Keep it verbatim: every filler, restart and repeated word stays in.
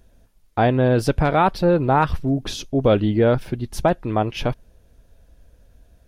Eine separate Nachwuchs-Oberliga für die zweiten Mannschaften